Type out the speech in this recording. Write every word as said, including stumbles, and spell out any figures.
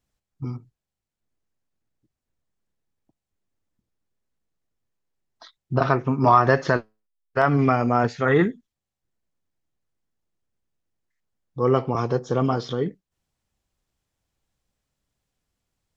مم. دخل في معاهدات سلام مع مع إسرائيل. بقول لك معاهدات سلام مع إسرائيل.